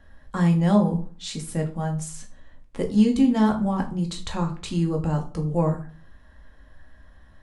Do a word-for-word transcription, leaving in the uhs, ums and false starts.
"I know," she said once, "that you do not want me to talk to you about the war."